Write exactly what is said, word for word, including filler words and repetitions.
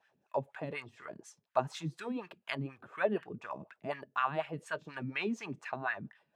of pet insurance, but she's doing an incredible job, and I had such an amazing time